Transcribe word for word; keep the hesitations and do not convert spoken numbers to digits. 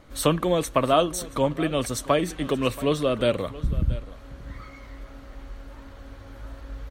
Són com els pardals que omplin els espais i com les flors de la terra.